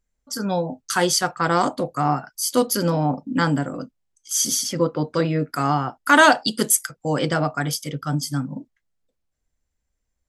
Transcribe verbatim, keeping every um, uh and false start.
一つの会社からとか、一つの、なんだろう、し仕事というか、からいくつかこう枝分かれしてる感じなの？